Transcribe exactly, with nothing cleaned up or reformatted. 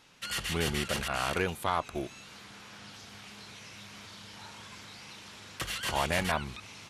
เมื่อมีปัญหาเรื่องฝ้าผุขอแนะน